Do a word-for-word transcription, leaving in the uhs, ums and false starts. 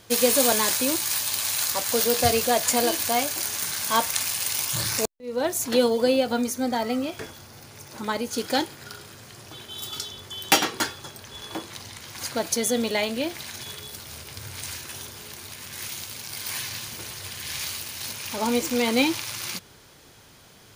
तरीके से बनाती हूँ, आपको जो तरीका अच्छा लगता है आप। व्यूअर्स ये हो गई, अब हम इसमें डालेंगे हमारी चिकन, इसको अच्छे से मिलाएंगे। अब हम इसमें मैंने